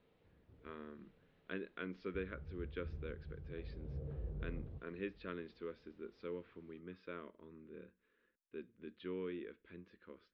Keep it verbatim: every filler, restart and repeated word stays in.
Um, and and so they had to adjust their expectations. And and his challenge to us is that so often we miss out on the the the joy of Pentecost